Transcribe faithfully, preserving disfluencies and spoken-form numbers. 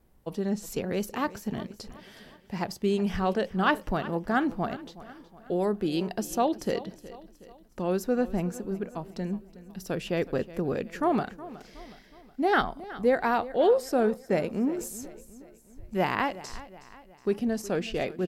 involved in a serious accident, perhaps being held at knife point or gunpoint, or being assaulted. Those were the things that we would often associate with the word trauma. Now, there are also things that we can associate with